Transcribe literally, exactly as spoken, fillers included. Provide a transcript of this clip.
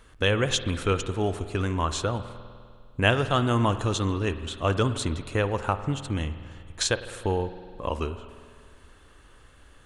They arrest me first of all for killing myself. Now that I know my cousin lives, I don't seem to care what happens to me, except for others.